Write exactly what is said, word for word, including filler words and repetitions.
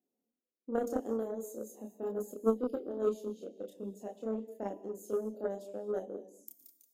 Meta-analyses have found a significant relationship between saturated fat and serum cholesterol levels.